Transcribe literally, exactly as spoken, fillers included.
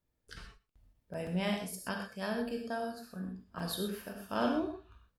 Bei mehr als acht Jahren gedauert von Azul-Verfahren